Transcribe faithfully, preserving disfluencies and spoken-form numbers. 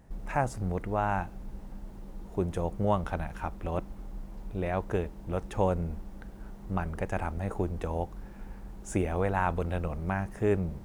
ถ้าสมมุติว่าคุณโจ๊กง่วงขณะขับรถแล้วเกิดรถชนมันก็จะทำให้คุณโจ๊กเสียเวลาบนถนนมากขึ้น